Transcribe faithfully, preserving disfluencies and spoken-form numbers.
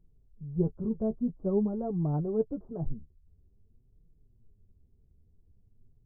यकृताची चव मला मानवतच नाही.